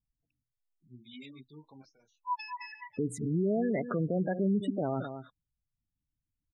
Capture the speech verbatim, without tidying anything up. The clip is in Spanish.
Bien, ¿y tú cómo estás? Pues bien, contenta con mucho trabajo.